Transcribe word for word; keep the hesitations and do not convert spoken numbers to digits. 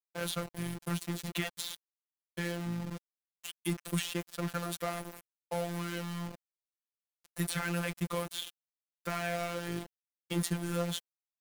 som kunstig intelligens. Øhm, et projekt, som han har startet, og øhm, det tegner rigtig godt. Der er øh, indtil videre